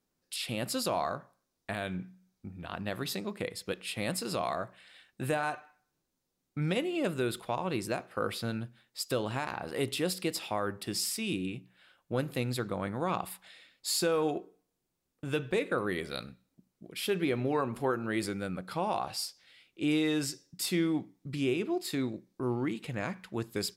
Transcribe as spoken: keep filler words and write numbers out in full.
chances are, and not in every single case, but chances are that many of those qualities that person still has. It just gets hard to see when things are going rough. So the bigger reason, which should be a more important reason than the cost, is to be able to reconnect with this